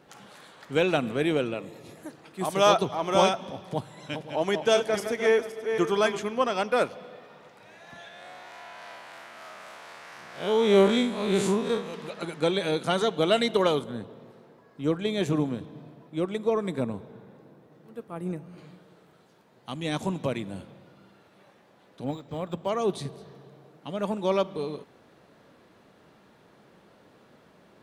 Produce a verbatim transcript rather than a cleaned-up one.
Well done, very well done. আমরা আমরা অমিতদার কাছ থেকে দুটো লাইন শুনবো না গানটার? खान साहब गला नहीं तोड़ा उसने, योडलिंग है शुरू में, योडलिंग करो नहीं केन? ওটা পারি না আমি, এখন পারি না। তোমাকে তোমার তো পারা উচিত। আমার এখন গলা